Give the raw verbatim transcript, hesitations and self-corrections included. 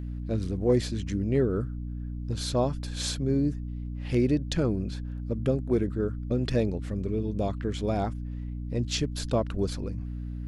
As the voices drew nearer, the soft, smooth, hated tones of Dunk Whitaker untangled from the little doctor's laugh, and Chip stopped whistling.